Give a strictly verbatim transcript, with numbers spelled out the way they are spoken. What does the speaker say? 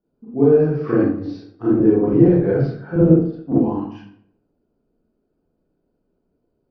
were friends, and the Boyegas helped watch.